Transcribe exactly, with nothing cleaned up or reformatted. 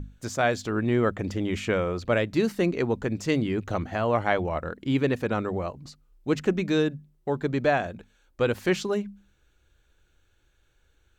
decides to renew or continue shows, but I do think it will continue come hell or high water, even if it underwhelms, which could be good or could be bad. But officially,